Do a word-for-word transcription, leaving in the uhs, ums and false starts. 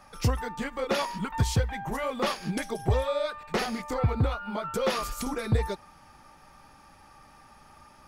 Trigger, give it up, lift the Chevy grill up, nigga, what? Got me throwing up my dubs to that nigga.